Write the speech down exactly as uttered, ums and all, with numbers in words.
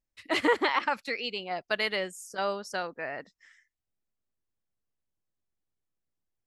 after eating it, but it is so, so good.